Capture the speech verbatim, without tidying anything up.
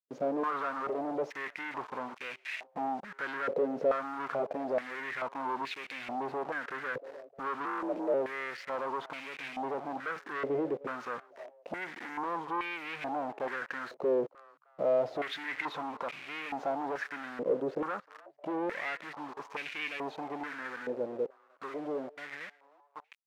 इंसानों और जानवरों में बस एक ही डिफरेंस है। पहली बात तो इंसान भी खाते हैं, जानवर भी खाते हैं, वो भी सोते हैं, हम भी सोते हैं, ठीक है, वो भी मतलब सारा कुछ काम करते हैं, हम भी करते हैं। बस एक ही डिफरेंस है कि इनमें जो ये है ना, क्या कहते हैं उसको, आ, सोचने की क्षमता, ये इंसानों जैसे नहीं है। और दूसरी बात कि वो आर्टिस्ट सेल्फ रियलाइजेशन के लिए नहीं बनने के अंदर, लेकिन जो इंसान है